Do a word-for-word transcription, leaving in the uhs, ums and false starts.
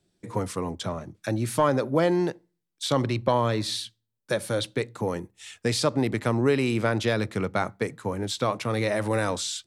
Bitcoin for a long time. And you find that when somebody buys their first Bitcoin, they suddenly become really evangelical about Bitcoin and start trying to get everyone else